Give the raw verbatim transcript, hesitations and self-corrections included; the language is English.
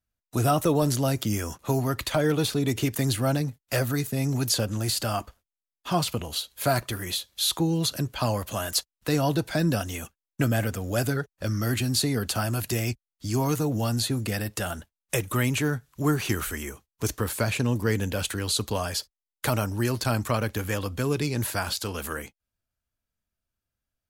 Without the ones like you, who work tirelessly to keep things running, everything would suddenly stop. Hospitals, factories, schools, and power plants, they all depend on you. No matter the weather, emergency, or time of day, you're the ones who get it done. At Grainger, we're here for you with professional-grade industrial supplies. Count on real-time product availability and fast delivery.